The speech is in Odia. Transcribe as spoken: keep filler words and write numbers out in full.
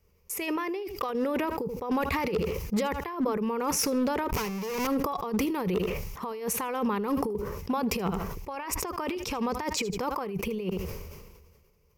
ସେମାନେ କନ୍ନୁର କୁପମଠାରେ ଜଟାବର୍ମଣ ସୁନ୍ଦର ପାଣ୍ଡିୟନଙ୍କ ଅଧୀନରେ ହୟଶାଳମାନଙ୍କୁ ମଧ୍ୟ ପରାସ୍ତ କରି କ୍ଷମତାଚ୍ୟୁତ କରିଥିଲେ।